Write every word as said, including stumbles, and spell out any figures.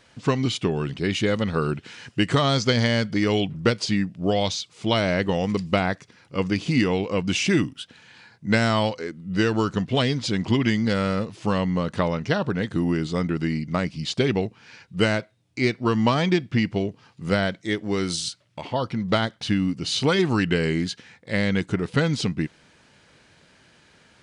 from the store, in case you haven't heard, because they had the old Betsy Ross flag on the back of the heel of the shoes. Now, there were complaints, including uh, from uh, Colin Kaepernick, who is under the Nike stable, that it reminded people that it was harken back to the slavery days, and it could offend some people.